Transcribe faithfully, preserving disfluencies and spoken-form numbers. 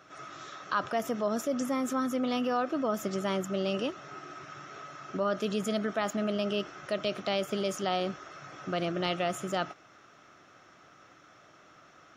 आपको ऐसे बहुत से डिज़ाइंस वहाँ से मिलेंगे और भी बहुत से डिज़ाइंस मिलेंगे, बहुत ही रीज़नेबल प्राइस में मिलेंगे। कटे कटाए सिले सिलाए बने बनाए ड्रेसेस आप